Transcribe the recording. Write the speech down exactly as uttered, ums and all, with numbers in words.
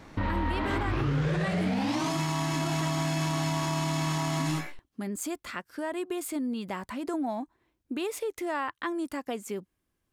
मोनसे थाखोआरि बेसेननि दाथाय दङ, बे सैथोआ आंनि थाखाय जोबोद